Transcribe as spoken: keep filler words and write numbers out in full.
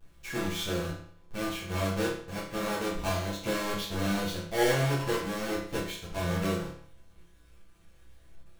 True, sir. Answered Robert, after Robert paused, drove the lads, and all the equipment were fixed upon the river.